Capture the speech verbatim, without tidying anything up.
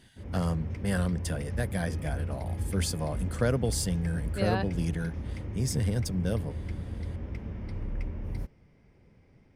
Um, man, I'm gonna tell you, that guy's got it all. First of all, incredible singer, incredible yeah. leader. He's a handsome devil.